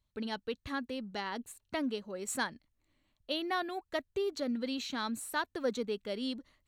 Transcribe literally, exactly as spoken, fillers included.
ਆਪਣੀਆਂ ਪਿੱਠਾਂ ਤੇ ਬੈਗਸ ਟੰਗੇ ਹੋਏ ਸਨ। ਇਨ੍ਹਾਂ ਨੂੰ ਇਕੱਤੀ ਜਨਵਰੀ ਸ਼ਾਮ ਸੱਤ ਵਜੇ ਦੇ ਕਰੀਬ